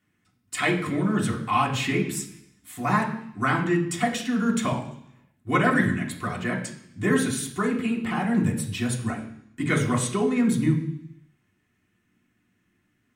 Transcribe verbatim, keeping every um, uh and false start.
Tight corners or odd shapes? Flat, rounded, textured, or tall? Whatever your next project, there's a spray paint pattern that's just right. Because Rust-Oleum's new